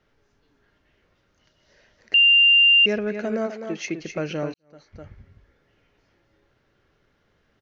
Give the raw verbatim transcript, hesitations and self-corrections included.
первый канал включите пожалуйста